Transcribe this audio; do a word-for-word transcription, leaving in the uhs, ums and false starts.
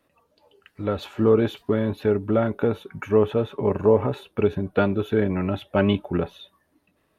Las flores pueden ser blancas, rosas o rojas, presentándose en unas panículas.